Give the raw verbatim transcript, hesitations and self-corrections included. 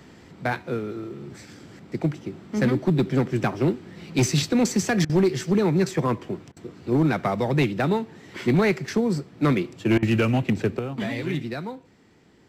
bah, euh, c'est compliqué. Mm-hmm. Ça nous coûte de plus en plus d'argent. Et c'est justement, c'est ça que je voulais, je voulais en venir sur un point. Nous, on ne l'a pas abordé, évidemment. Mais moi, il y a quelque chose... Non, mais... C'est le évidemment qui me fait peur. Bah, oui, évidemment.